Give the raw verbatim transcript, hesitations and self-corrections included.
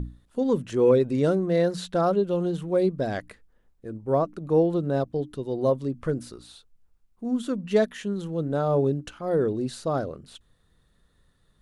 Full of joy, the young man started on his way back and brought the golden apple to the lovely princess, whose objections were now entirely silenced.